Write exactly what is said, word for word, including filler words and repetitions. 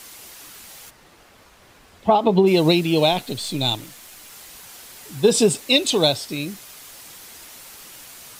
Probably a radioactive tsunami. This is interesting